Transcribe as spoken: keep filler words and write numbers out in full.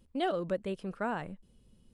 No, but they can cry.